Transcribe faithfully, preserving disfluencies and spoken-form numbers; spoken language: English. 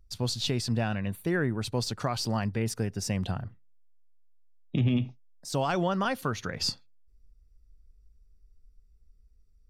supposed to chase him down. And in theory, we're supposed to cross the line basically at the same time. Mm-hmm. So I won my first race.